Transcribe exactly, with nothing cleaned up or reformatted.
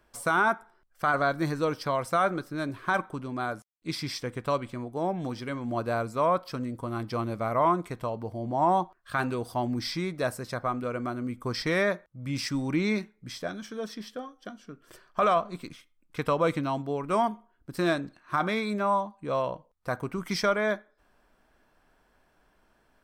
صد فروردین هزار و چهارصد مثلا هر کدوم از این شش تا کتابی که میگم، مجرم مادرزاد، چنین کنن جانوران، کتاب هما، خنده و خاموشی، دست چپم داره منو میکشه، بیشوری، بیشتر نشد شش تا چند شد. حالا کتابایی که نام بردم مثلا همه اینا یا تک و توک اشاره